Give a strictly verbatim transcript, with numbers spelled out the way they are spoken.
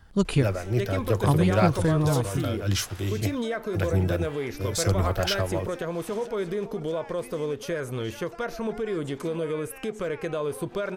levenni, tehát gyakorlatilag rákapcsolni a lisfogéig, так ніде сильної hatásával. Протягом усього поєдинку була просто величезною, що в першому періоді кленові листки перекидали суперників.